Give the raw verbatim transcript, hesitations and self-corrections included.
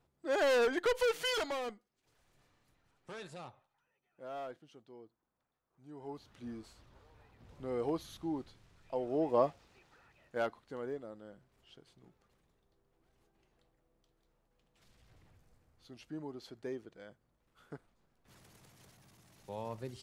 Nee, hier kommen voll viele, Mann! Predator! Ja, ich bin schon tot. New Host, please. Nö, Host ist gut. Aurora? Ja, guck dir mal den an, ey. Scheiß Noob. So ein Spielmodus für David, ey. Boah, wenn ich